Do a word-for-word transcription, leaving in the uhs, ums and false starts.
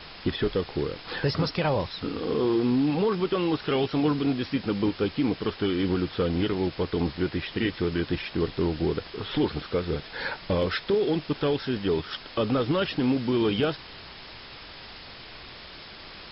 и все такое. То есть маскировался? Может быть, он маскировался, может быть, он действительно был таким и просто эволюционировал потом с две тысячи третьего — две тысячи четвёртого года. Сложно сказать. Что он пытался сделать? Однозначно ему было ясно,